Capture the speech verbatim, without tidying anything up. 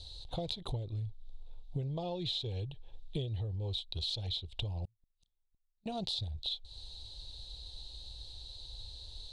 Consequently, when Molly said, in her most decisive tone, "Nonsense,"